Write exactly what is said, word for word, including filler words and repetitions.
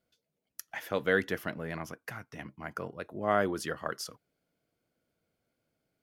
I felt very differently. And I was like, God damn it, Michael, like, why was your heart so?